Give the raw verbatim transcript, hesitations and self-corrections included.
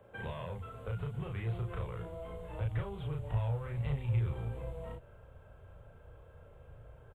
Love that's oblivious of color, that goes with power in any hue.